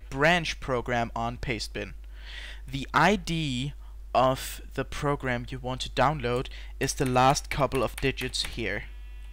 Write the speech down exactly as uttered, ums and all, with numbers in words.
branch program on Pastebin. The I D of the program you want to download is the last couple of digits here.